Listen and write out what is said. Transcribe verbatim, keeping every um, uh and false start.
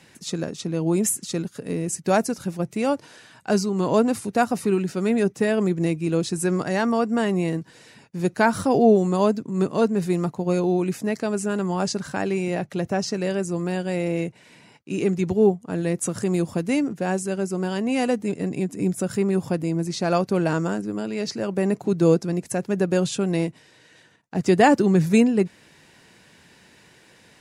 של, של אירועים, של סיטואציות חברתיות, אז הוא מאוד מפותח אפילו לפעמים יותר מבני גילו, שזה היה מאוד מעניין. וככה הוא מאוד, מאוד מבין מה קורה. הוא לפני כמה זמן המורה שלחה לי הקלטה של ארז אומר, הם דיברו על צרכים מיוחדים, ואז ארז אומר, אני ילד עם, עם, עם צרכים מיוחדים, אז היא שאלה אותו למה, אז הוא אומר לי, יש לי הרבה נקודות, ואני קצת מדבר שונה. את יודעת, הוא מבין לג...